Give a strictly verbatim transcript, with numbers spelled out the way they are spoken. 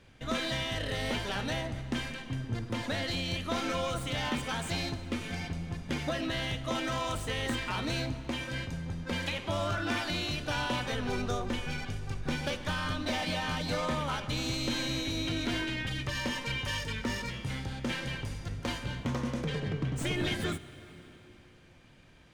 Le reclamé, me dijo no seas así, pues me conoces a mí, que por nadita del mundo te cambiaría yo a ti. Sin mi sus